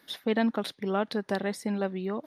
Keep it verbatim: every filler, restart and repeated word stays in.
feren que els pilots aterressin l'avió